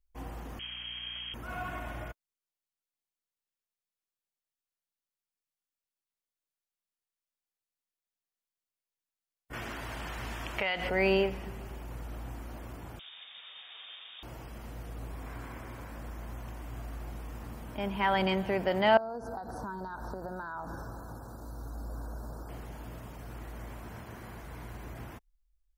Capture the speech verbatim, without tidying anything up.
Good, breathe. Inhaling in through the nose, exhaling out through the mouth.